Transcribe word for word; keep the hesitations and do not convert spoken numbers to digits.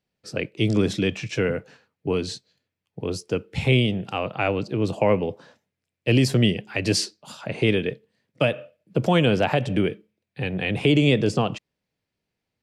It's like English literature was was the pain. I, I was it was horrible. At least for me, I just I hated it. But the point is, I had to do it, and and hating it does not